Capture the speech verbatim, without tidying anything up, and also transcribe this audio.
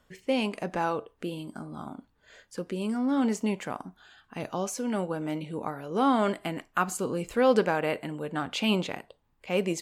think about being alone. So being alone is neutral. I also know women who are alone and absolutely thrilled about it and would not change it. Okay, these